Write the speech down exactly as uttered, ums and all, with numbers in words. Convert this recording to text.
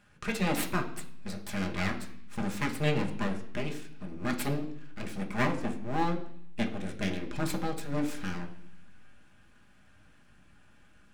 Pretty odd fact, as it turned out, for the fattening of both beef and mutton, and for the growth of wool, it would have been impossible to have found.